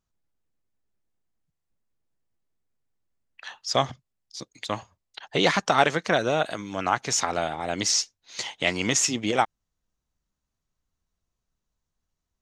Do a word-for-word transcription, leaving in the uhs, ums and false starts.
صح. ص- صح. هي حتى على فكرة ده منعكس على على ميسي. يعني ميسي بيلعب